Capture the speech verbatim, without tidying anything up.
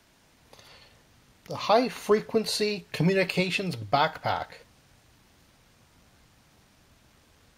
The High Frequency Communications Backpack.